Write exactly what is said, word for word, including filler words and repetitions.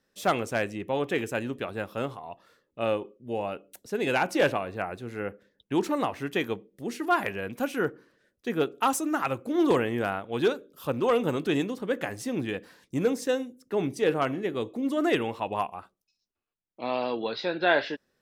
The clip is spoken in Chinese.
上个赛季包括这个赛季都表现很好。呃，我先得给大家介绍一下，就是刘川老师这个不是外人，他是这个阿森纳的工作人员。我觉得很多人可能对您都特别感兴趣，您能先给我们介绍您这个工作内容好不好啊？呃，我现在是